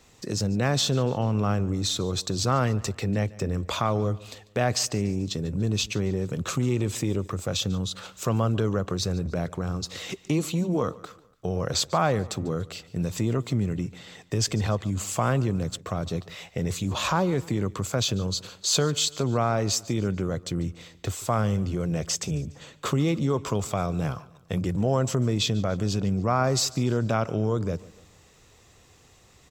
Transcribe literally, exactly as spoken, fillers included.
is a national online resource designed to connect and empower backstage and administrative and creative theater professionals from underrepresented backgrounds. If you work or aspire to work in the theater community, this can help you find your next project. And if you hire theater professionals, search the Rise Theater Directory to find your next team. Create your profile now and get more information by visiting rise theater dot org. That